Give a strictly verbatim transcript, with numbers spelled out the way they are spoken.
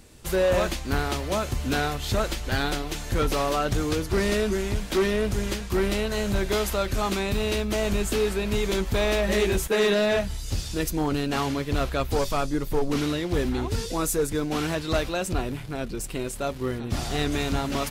there. What now, what now, shut down. Cause all I do is grin, grin, grin, grin, grin. And the girls start coming in, man, this isn't even fair. Haters, stay there. Next morning, now I'm waking up, got four or five beautiful women laying with me. One says, good morning, how'd you like last night? And I just can't stop grinning. And man, I must